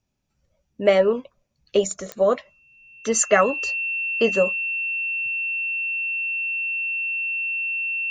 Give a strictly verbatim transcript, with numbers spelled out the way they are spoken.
Mewn, eisteddfod, disgawnt, iddo.